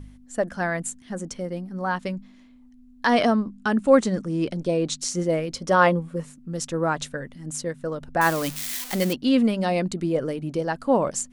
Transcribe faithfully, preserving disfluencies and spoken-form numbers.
said Clarence, hesitating and laughing. "I am unfortunately engaged today to dine with Mister Rochford and Sir Philip Baddely, and in the evening I am to be at Lady Delacour's.